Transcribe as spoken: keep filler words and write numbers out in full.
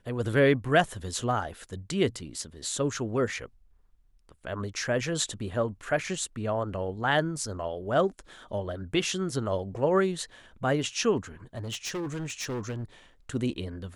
and with the very breath of his life, the deities of his social worship, the family treasures to be held precious beyond all lands and all wealth, all ambitions and all glories, by his children and his children's children to the end of